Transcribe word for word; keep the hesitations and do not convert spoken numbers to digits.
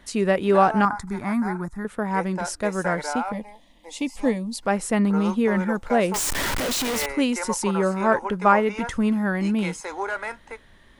to you that you ought not to be angry with her for having discovered our secret. She proves, by sending me here in her place, that she is pleased to see your heart divided between her and me.